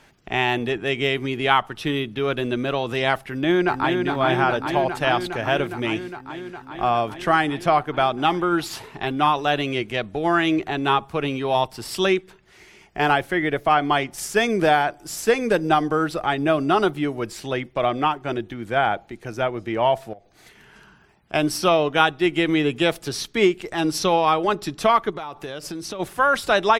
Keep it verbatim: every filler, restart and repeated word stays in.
And they gave me the opportunity to do it in the middle of the afternoon. I knew I had a tall task ahead of me of trying to talk about numbers and not letting it get boring and not putting you all to sleep. And I figured if I might sing that, sing the numbers, I know none of you would sleep, but I'm not going to do that because that would be awful. And so God did give me the gift to speak, and so I want to talk about this. And so first I'd like